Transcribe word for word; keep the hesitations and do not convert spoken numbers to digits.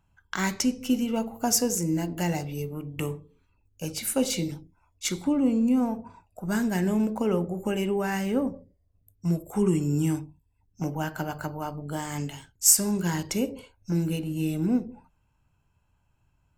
atikkirirwa ku kasozi Nnaggalabi e Buddo. Ekifo kino kikulu nnyo kubanga n'omukolo ogukolerwayo mukulu nnyo mu Bwakabaka bwa Buganda, so ng'ate mu ngeri y'emu